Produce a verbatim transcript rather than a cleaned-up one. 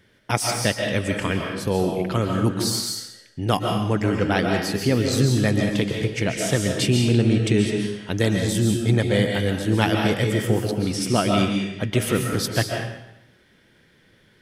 aspect every time, so it kind of looks not muddled about with. So if you have a zoom lens, you take a picture at seventeen millimeters and then zoom in a bit and then zoom out a bit, every photo is going to be slightly a different perspective.